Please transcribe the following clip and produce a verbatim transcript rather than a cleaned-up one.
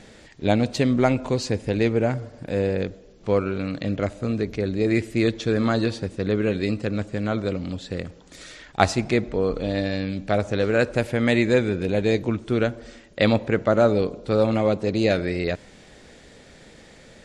La Noche en Blanco se celebra eh, por, en razón de que el día dieciocho de mayo se celebra el Día Internacional de los Museos. Así que pues, eh, para celebrar esta efeméride desde el área de cultura hemos preparado toda una batería de